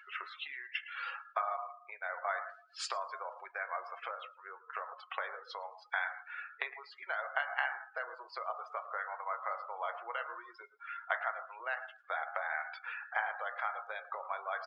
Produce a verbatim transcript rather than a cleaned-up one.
which was huge. Um, you know, I started off with them. I was the first real drummer to play those songs, and it was, you know, and, and there was also other stuff going on in my personal life. For whatever reason, I kind of left that band, and I kind of then got my life